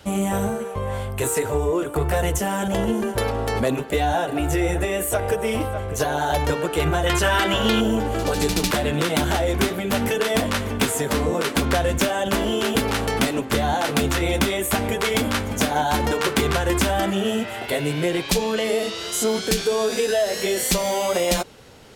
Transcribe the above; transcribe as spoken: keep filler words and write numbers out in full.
ਕਿਸੇ ਹੋਰ ਕੋ ਕਰ ਜਾਣੀ ਮੈਨੂੰ ਪਿਆਰ ਨਹੀਂ ਜੇ ਦੇ ਸਕਦੀ ਜਾ ਡੁੱਬ ਕੇ ਮਰ ਜਾਣੀ ਉਹ ਜੇ ਤੂੰ ਕਰਨੇ ਹਾਏ ਬੇਬੀ ਨਖਰੇ ਕਿਸੇ ਹੋਰ ਕੋ ਕਰ ਜਾਣੀ ਮੈਨੂੰ ਪਿਆਰ ਨਹੀਂ ਜੇ ਦੇ ਸਕਦੀ ਜਾ ਡੁੱਬ ਕੇ ਮਰ ਜਾਣੀ ਕਹਿੰਦੀ ਮੇਰੇ ਕੋਲੇ ਸੂਟ ਦੋ ਹੀ ਰਹਿ ਗਏ ਸੋਹਣਿਆ